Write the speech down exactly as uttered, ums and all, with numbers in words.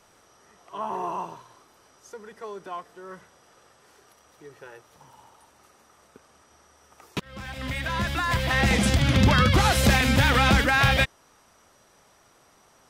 Oh, somebody call a doctor. You're fine.